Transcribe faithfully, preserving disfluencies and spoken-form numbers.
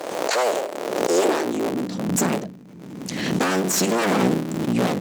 所以依然与我们同在的。当其他人远